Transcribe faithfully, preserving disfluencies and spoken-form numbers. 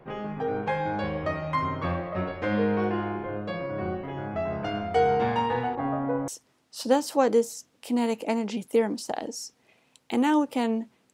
So that's what this kinetic energy theorem says. And now we can